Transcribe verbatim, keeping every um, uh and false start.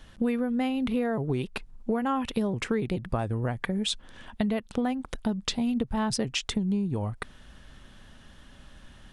We remained here a week, were not ill-treated by the wreckers, and at length obtained a passage to New York.